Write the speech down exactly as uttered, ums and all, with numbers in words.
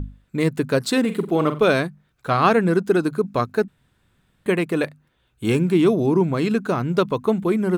நேத்து கச்சேரிக்கு போனப்ப காரை நிறுத்துறதுக்கு பக்கத்துல இடம் கிடைக்கல, எங்கேயோ ஒரு மைலுக்கு அந்தப் பக்கம் போய் நிறுத்துனோம்.